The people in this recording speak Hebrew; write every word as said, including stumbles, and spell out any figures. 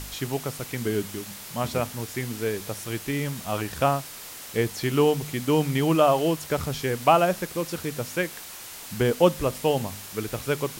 שיווק עסקים ביוטיוב. מה שאנחנו עושים זה תסריטים, עריכה, צילום, קידום, ניהול הערוץ, ככה שבעל העסק לא צריך להתעסק בעוד פלטפורמה ולתחזק עוד